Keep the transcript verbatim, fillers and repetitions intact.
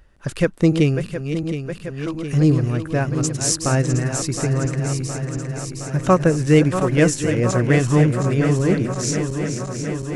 I've kept thinking, anyone like that must despise a nasty thing like me. I thought that the day before yesterday as I ran home from the young ladies.